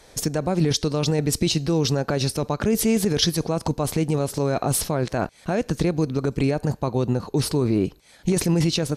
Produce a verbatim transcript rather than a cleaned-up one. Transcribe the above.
Добавили, что должны обеспечить должное качество покрытия и завершить укладку последнего слоя асфальта, а это требует благоприятных погодных условий. Если мы сейчас